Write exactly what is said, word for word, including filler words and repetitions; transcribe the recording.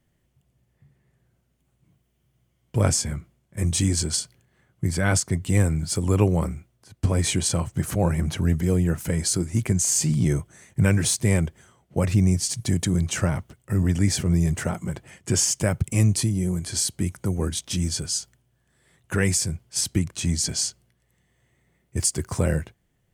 Bless him. And Jesus, we ask again, as a little one, to place yourself before him, to reveal your face so that he can see you and understand what he needs to do to entrap or release from the entrapment, to step into you and to speak the words Jesus. Grayson, speak Jesus. It's declared.